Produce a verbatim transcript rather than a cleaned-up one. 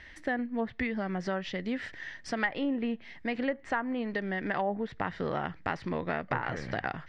Vores by hedder Mazar Sharif, som er egentlig, man kan lidt sammenligne det med, med Aarhus, bare federe, bare smukkere, bare okay. større.